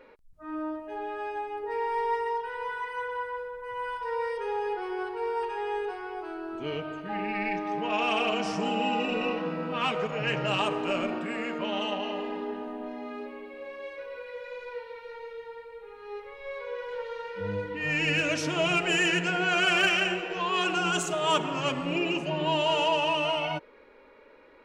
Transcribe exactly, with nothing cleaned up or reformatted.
Depuis trois jours, malgré l'ardeur du vent, il cheminait dans le sable mouvant.